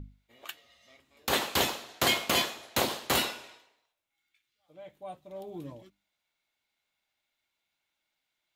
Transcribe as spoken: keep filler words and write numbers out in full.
tre quattro uno